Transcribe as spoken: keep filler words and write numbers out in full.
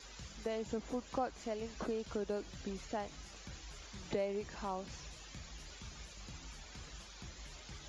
There is a food court selling Kueh Kodok beside Derrick's house.